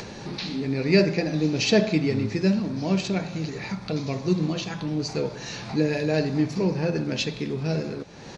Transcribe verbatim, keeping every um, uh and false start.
يعني الرياضي كان عنده مشاكل يعني في ذهنه وماش راح يحقق المردود وماش يحقق المستوى العالي. من فروض هذه المشاكل وهذا